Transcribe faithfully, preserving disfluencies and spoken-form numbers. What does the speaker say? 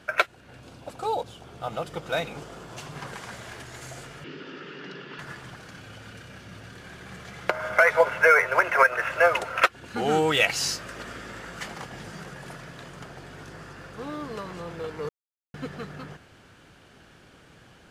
Of course, I'm not complaining. Grace wants to do it in the winter when there's snow. Oh, yes. Oh, no, no, no, no.